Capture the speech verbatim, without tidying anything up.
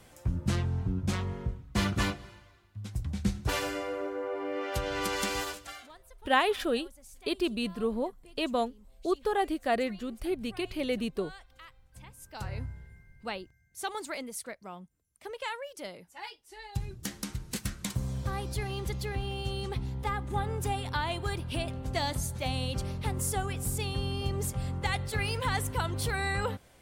প্রায়শই এটি বিদ্রোহ এবং উত্তরাধিকারের যুদ্ধের দিকে ঠেলে দিত। Wait, someone's written this script wrong. Can we get a redo? Take two. I dreamed a dream that one day I would hit the stage, and so it seems that dream has come true.